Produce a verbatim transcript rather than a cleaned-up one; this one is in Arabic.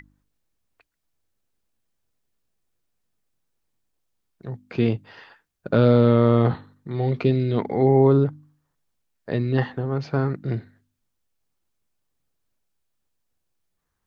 اوكي. آه ممكن نقول ان احنا مثلا مم.